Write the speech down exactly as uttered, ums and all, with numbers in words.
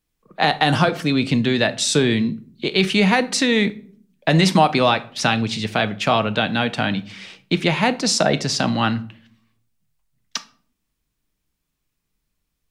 and hopefully we can do that soon. If you had to, and this might be like saying which is your favourite child, I don't know, Tony. If you had to say to someone,